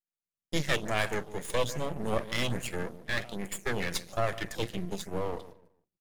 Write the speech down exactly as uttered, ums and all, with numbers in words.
He had neither professional nor amateur acting experience prior to taking this role.